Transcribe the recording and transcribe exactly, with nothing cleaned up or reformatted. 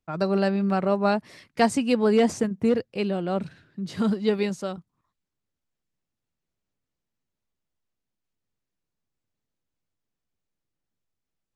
rato con la misma ropa, casi que podías sentir el olor. Yo, yo pienso,